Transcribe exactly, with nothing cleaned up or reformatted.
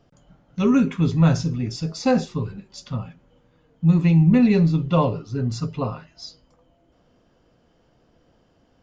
The route was massively successful in its time, moving millions of dollars in supplies.